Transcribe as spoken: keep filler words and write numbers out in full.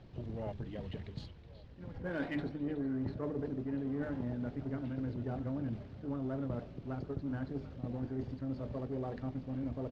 overall for the Yellow Jackets? You know, it's been an interesting year. We struggled a bit at the beginning of the year, and I think we got momentum as we got going, and we won eleven of our last thirteen matches uh, going through the A C C tournament, so I felt like we had a lot of confidence going in. I felt like